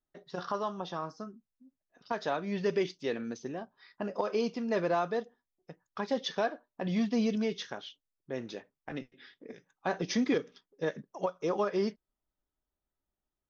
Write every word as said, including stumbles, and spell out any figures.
İşte kazanma şansın kaç abi? Yüzde beş diyelim mesela. Hani o eğitimle beraber e, kaça çıkar? Hani yüzde yirmiye çıkar bence. Hani e, çünkü e, o, e, o eğitim